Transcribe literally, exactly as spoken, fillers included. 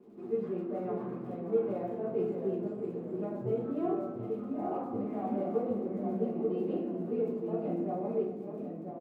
Vidējās attīstības stratēģijā apstiprinātajā deviņdesmit divi pieci potenciāli ambīcijas